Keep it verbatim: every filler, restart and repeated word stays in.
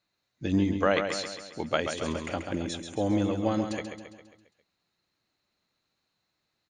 The new brakes were based on the company's Formula One technology.